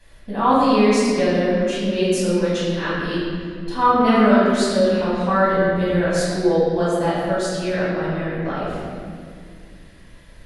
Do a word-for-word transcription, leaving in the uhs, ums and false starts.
In all the years together, which he made so rich and happy, Tom never understood how hard and bitter a school was that first year of my married life.